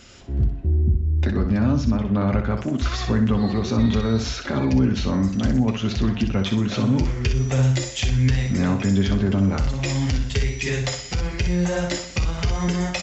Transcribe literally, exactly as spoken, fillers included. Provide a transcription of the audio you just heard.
Tego dnia zmarł na raka płuc w swoim domu w Los Angeles Carl Wilson, najmłodszy z trójki braci Wilsonów. Miał pięćdziesiąt jeden lat.